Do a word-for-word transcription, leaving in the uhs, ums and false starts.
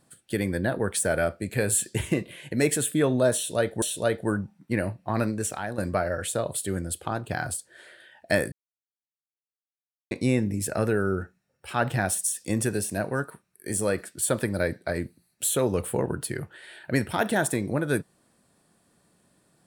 getting the network set up, because it, it makes us feel less like we're like we're, you know, on this island by ourselves doing this podcast. Uh, in these other podcasts into this network is like something that I, I so look forward to. I mean, podcasting, one of the